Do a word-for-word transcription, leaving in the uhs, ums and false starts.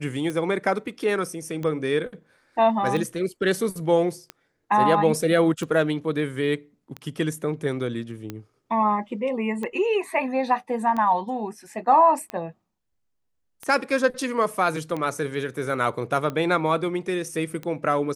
de vinhos. É um mercado pequeno, assim, sem bandeira, mas Aham. eles têm os preços bons. Seria bom, Ai, seria útil para mim poder ver o que que eles estão tendo ali de vinho. ah, que beleza. E cerveja artesanal, Lúcio, você gosta? Sabe que eu já tive uma fase de tomar cerveja artesanal. Quando tava bem na moda, eu me interessei e fui comprar uma